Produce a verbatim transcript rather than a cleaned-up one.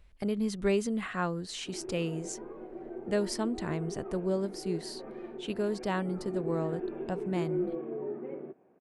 and in his brazen house she stays, though sometimes, at the will of Zeus, she goes down into the world of men.